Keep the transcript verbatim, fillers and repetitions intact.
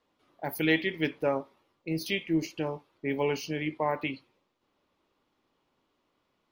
Affiliated with the Institutional Revolutionary Party.